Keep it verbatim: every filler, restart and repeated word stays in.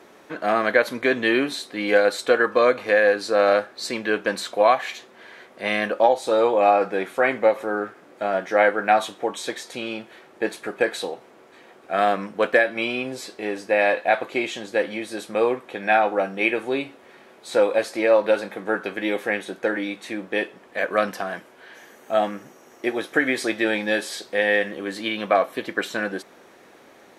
Um, I got some good news. The uh, stutter bug has uh, seemed to have been squashed, and also uh, the frame buffer uh, driver now supports sixteen bits per pixel. Um, what that means is that applications that use this mode can now run natively, so S D L doesn't convert the video frames to thirty-two bit at runtime. Um, it was previously doing this, and it was eating about fifty percent of the